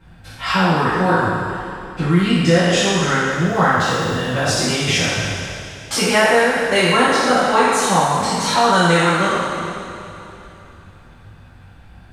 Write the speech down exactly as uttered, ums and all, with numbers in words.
How important. Three dead children warranted an investigation. Together, they went to the Hoyts' home to tell them they were looking